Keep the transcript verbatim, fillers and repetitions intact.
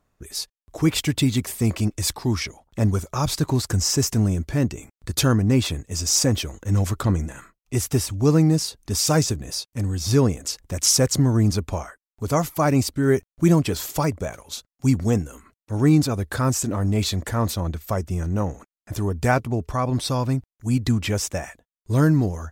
Quick strategic thinking is crucial, and with obstacles consistently impending, determination is essential in overcoming them. It's this willingness, decisiveness, and resilience that sets Marines apart. With our fighting spirit, we don't just fight battles, we win them. Marines are the constant our nation counts on to fight the unknown, and through adaptable problem solving, we do just that. Learn more